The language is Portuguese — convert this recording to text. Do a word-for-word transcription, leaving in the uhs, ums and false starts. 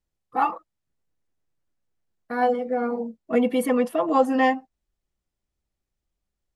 Qual? Ah, legal. One Piece é muito famoso, né?